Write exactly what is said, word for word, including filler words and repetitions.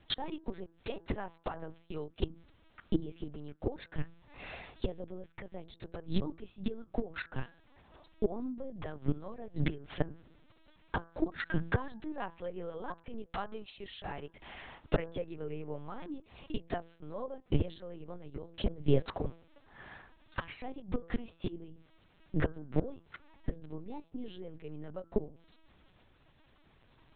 Шарик уже пять раз падал с елки. И если бы не кошка, я забыла сказать, что под елкой сидела кошка, он бы давно разбился. А кошка каждый раз ловила лапками падающий шарик, протягивала его маме, и та снова вешала его на елке на ветку. А шарик был красивый, голубой, с двумя снежинками на боку.